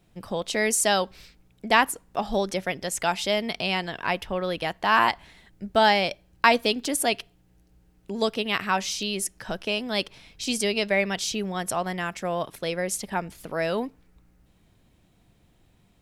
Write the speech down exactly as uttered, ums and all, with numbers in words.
cultures. So that's a whole different discussion, and I totally get that. But I think just like looking at how she's cooking, like she's doing it very much, she wants all the natural flavors to come through.